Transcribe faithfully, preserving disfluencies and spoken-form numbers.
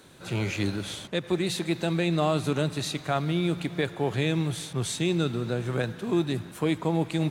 atingidos. É por isso que também nós, durante esse caminho que percorremos no Sínodo da Juventude, foi como que um